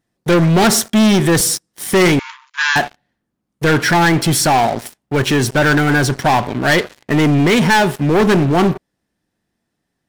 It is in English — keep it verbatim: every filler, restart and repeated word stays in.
there must be this thing that they're trying to solve, which is better known as a problem, right? And they may have more than one